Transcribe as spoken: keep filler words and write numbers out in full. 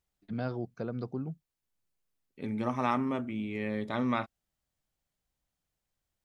دماغ والكلام ده كله. الجراحة العامة بيتعامل مع